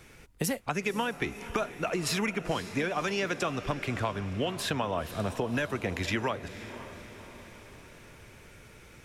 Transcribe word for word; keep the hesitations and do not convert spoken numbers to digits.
Is it? I think it might be. But it's a really good point. The, I've only ever done the pumpkin carving once in my life, and I thought never again, because you're right.